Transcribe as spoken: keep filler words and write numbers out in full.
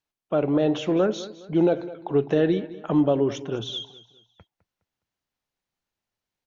Per mènsules i un acroteri amb balustres.